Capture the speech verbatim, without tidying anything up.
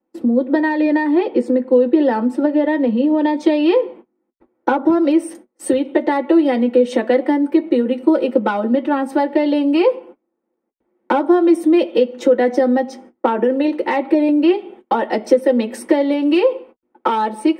Smooth बना लेना है, इसमें कोई भी लम्प्स वगैरह नहीं होना चाहिए। अब हम इस स्वीट पोटैटो यानी कि शकरकंद के प्यूरी को एक बाउल में ट्रांसफर कर लेंगे। अब हम इसमें एक छोटा चम्मच पाउडर मिल्क ऐड करेंगे और अच्छे से मिक्स कर लेंगे और सिक्स